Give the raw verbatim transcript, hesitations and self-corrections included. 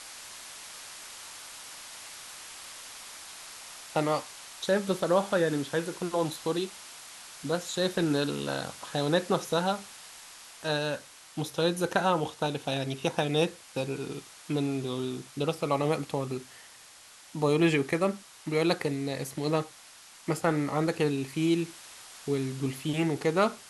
انا شايف بصراحة، يعني مش عايز اكون عنصري، بس شايف ان الحيوانات نفسها آه، مستويات ذكائها مختلفة. يعني في حيوانات ال- من دراسة العلماء بتوع البيولوجي وكده بيقول لك ان اسمه ايه ده، مثلا عندك الفيل والدولفين وكده